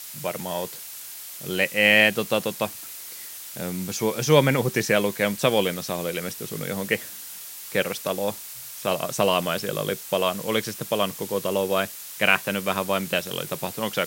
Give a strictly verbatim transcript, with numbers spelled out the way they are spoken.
varmaan oot le- ee, tota, tota, Su- Suomen uutisia lukee, mutta Savonlinnassa oli ilmeisesti osunut johonkin kerrostaloon sal- salaamaan ja siellä oli palannut. Oliko se sitten palannut koko talo vai kärähtänyt vähän vai mitä siellä oli tapahtunut? Onko sä